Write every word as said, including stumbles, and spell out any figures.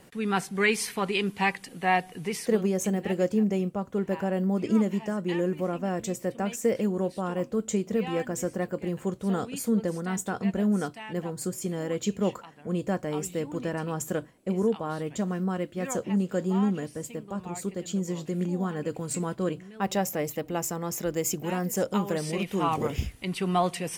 Trebuie să ne pregătim de impactul pe care în mod inevitabil îl vor avea aceste taxe. Europa are tot ce-i trebuie ca să treacă prin furtună. Suntem în asta împreună. Ne vom susține reciproc. Unitatea este puterea noastră. Europa are cea mai mare piață unică din lume, peste patru sute cincizeci de milioane de consumatori. Aceasta este plasa noastră de siguranță în vremuri tulburi.